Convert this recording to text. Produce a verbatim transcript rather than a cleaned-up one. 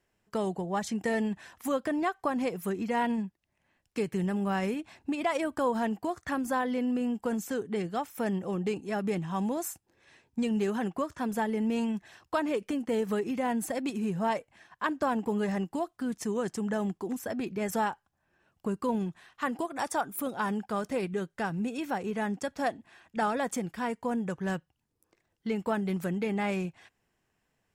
Cầu của Washington vừa cân nhắc quan hệ với Iran. Kể từ năm ngoái, Mỹ đã yêu cầu Hàn Quốc tham gia liên minh quân sự để góp phần ổn định eo biển Hormuz. Nhưng nếu Hàn Quốc tham gia liên minh, quan hệ kinh tế với Iran sẽ bị hủy hoại, an toàn của người Hàn Quốc cư trú ở Trung Đông cũng sẽ bị đe dọa. Cuối cùng, Hàn Quốc đã chọn phương án có thể được cả Mỹ và Iran chấp thuận, đó là triển khai quân độc lập. Liên quan đến vấn đề này,